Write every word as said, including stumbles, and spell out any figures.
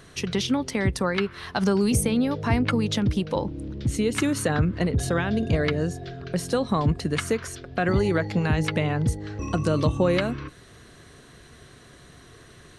traditional territory of the Luiseno Payamcoichan people. C S U S M and its surrounding areas are still home to the six federally recognized bands of the La Jolla,